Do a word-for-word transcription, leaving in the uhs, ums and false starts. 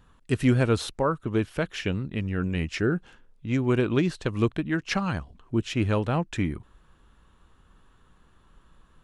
If you had a spark of affection in your nature, you would at least have looked at your child, which he held out to you.